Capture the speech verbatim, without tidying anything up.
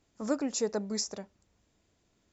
выключи это быстро